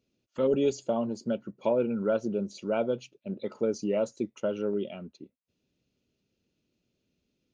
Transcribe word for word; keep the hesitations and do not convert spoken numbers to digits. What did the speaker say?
Photius found his metropolitan residence ravaged and ecclesiastic treasury empty.